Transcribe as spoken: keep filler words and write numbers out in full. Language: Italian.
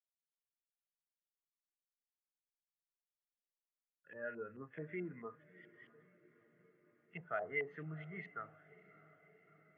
E allora, non fai film? Che fai? Eh, sei un musicista?